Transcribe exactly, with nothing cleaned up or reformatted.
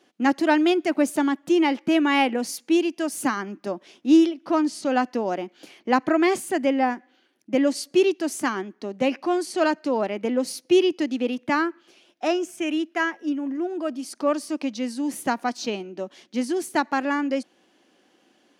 Naturalmente questa mattina il tema è lo Spirito Santo, il Consolatore. La promessa del, dello Spirito Santo, del Consolatore, dello Spirito di verità è inserita in un lungo discorso che Gesù sta facendo. Gesù sta parlando